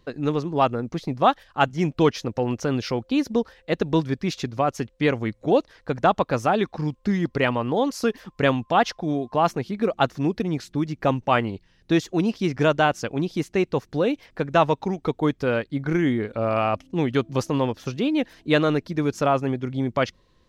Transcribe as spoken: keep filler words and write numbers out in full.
ну, ладно, пусть не два, один точно полноценный шоу-кейс был, это был две тысячи двадцать первый год, когда показали крутые прям анонсы, прям пачку классных игр от внутренних студий компаний. То есть у них есть градация, у них есть state of play, когда вокруг какой-то игры, э, ну, идет в основном обсуждение, и она накидывается разными другими пачками.